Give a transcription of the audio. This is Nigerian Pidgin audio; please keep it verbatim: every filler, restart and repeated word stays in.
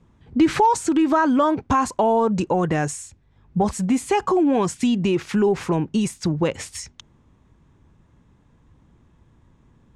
The first river long pass all the others, but the second one still dey flow from east to west.